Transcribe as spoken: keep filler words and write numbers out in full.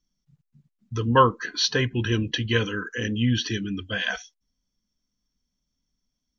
The merc stapled him together and used him in the bath.